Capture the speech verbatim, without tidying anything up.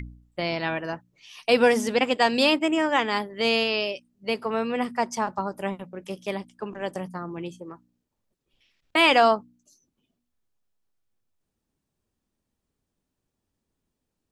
Sí, la verdad. Y por si supieras que también he tenido ganas de, de comerme unas cachapas otra vez, porque es que las que compré otras estaban buenísimas. Pero,